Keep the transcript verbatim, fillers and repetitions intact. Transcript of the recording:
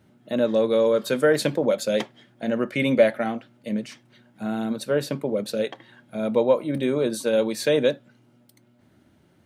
and a logo. It's a very simple website, and a repeating background image. Um, it's a very simple website, uh, but what you do is uh, we save it,